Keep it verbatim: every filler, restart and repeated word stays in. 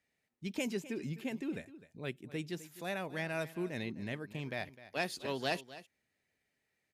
You can't just do you can't do that. Like they just flat out ran out of food and it never came back. Last oh last